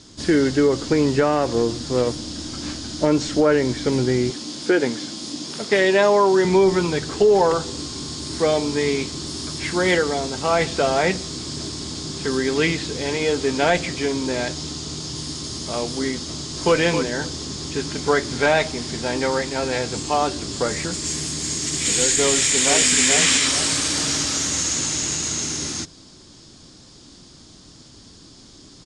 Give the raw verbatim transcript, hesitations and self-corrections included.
to do a clean job of uh, unsweating some of the fittings. Okay, now we're removing the core from the Schrader on the high side to release any of the nitrogen that uh, we put in there, just to break the vacuum, because I know right now that has a positive pressure. So there goes the nitrogen.